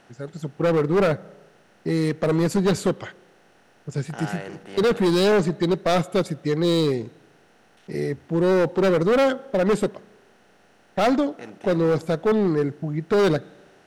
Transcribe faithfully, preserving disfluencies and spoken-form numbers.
exacto, su pura verdura. Eh, para mí eso ya es sopa. O sea, si, ah, si tiene fideos, si tiene pasta, si tiene eh, puro pura verdura, para mí es sopa. Caldo, entiendo. Cuando está con el juguito de la